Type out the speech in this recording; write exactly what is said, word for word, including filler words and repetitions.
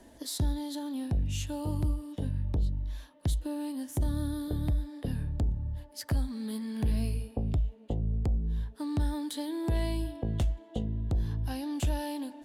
The sun is on your shoulders, whispering a thunder. It's coming rage, a mountain range. I am trying to